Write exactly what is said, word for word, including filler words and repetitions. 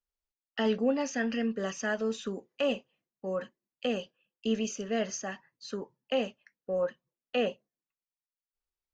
Algunas han reemplazado su "e" por "e" y viceversa su "e" por "e".